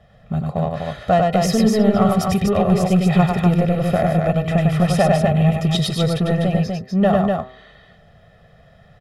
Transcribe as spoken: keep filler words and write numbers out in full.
my call. But as soon as you're in office, people always think you have to be available for everybody twenty-four seven, and you have to just work little things. No.